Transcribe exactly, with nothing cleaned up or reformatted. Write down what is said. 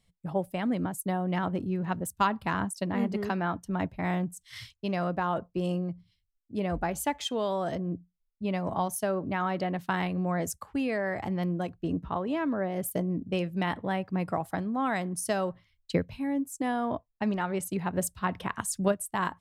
your whole family must know now that you have this podcast. And mm-hmm. I had to come out to my parents, you know, about being, you know, bisexual and, you know, also now identifying more as queer and then like being polyamorous, and they've met like my girlfriend, Lauren. So do your parents know? I mean, obviously you have this podcast. What's that